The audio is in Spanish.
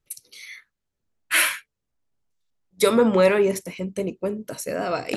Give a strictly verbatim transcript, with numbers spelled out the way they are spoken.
Yo me muero y esta gente ni cuenta se daba. Y